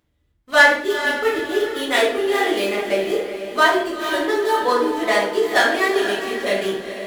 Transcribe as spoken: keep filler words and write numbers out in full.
వారికి ఇప్పటికీ ఈ నైపుణ్యాలు లేనట్లయితే వారికి క్షుణ్ణంగా బోధించడానికి సమయాన్ని వెచ్చించండి.